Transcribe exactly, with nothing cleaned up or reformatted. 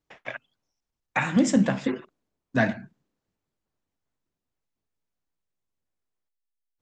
Ah, ¿no es Santa Fe? Dale.